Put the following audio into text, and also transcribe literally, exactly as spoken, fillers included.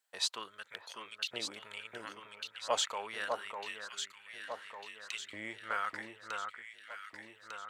Jeg stod med den krudme kniv i den ene hånd, og skovhjertet i den anden. Det nye, mørke, mørke, mørke, mørke.